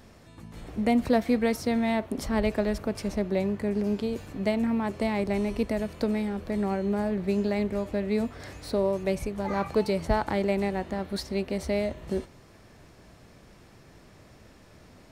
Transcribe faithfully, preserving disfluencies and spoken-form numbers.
Then fluffy brush से मैं अपने सारे कलर्स को अच्छे से ब्लेंड कर लूँगी। देन हम आते हैं आईलाइनर की तरफ। तो मैं यहाँ पे नॉर्मल विंग लाइन ड्रॉ कर रही हूँ। सो बेसिक वाला आपको जैसा आईलाइनर आता है आप उस तरीके से